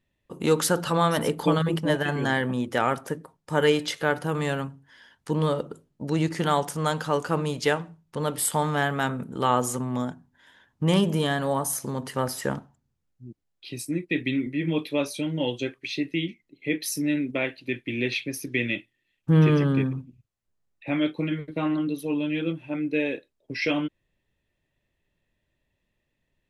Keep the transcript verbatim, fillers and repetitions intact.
Yoksa tamamen Çok ekonomik uzun nedenler sürüyordu. miydi? Artık parayı çıkartamıyorum. Bunu bu yükün altından kalkamayacağım. Buna bir son vermem lazım mı? Neydi yani o asıl motivasyon? Kesinlikle bir, bir motivasyonla olacak bir şey değil. Hepsinin belki de birleşmesi beni tetikledi. Hmm, Hem ekonomik anlamda zorlanıyordum hem de koşu